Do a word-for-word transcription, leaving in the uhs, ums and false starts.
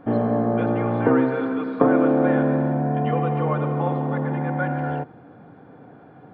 This new series is The Silent Men, and you'll enjoy the most